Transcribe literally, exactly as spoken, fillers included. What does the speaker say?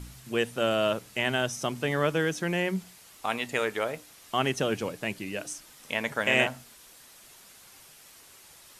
with uh, Anna something or other is her name. Anya Taylor-Joy. Anya Taylor-Joy. Thank you. Yes. Anna Karenina.